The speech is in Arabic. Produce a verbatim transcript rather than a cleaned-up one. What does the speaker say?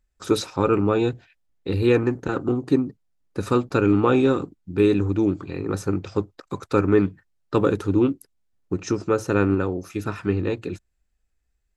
بخصوص حوار المية، هي إن أنت ممكن تفلتر المية بالهدوم. يعني مثلا تحط أكتر من طبقة هدوم، وتشوف مثلا لو في فحم هناك